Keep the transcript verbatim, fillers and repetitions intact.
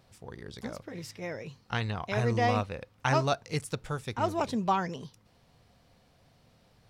four years ago. That's pretty scary. I know. Every I day? love it. I, I love. It's the perfect. I was movie. watching Barney.